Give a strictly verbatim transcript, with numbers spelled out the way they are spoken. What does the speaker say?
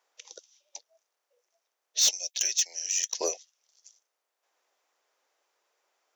смотреть мюзиклы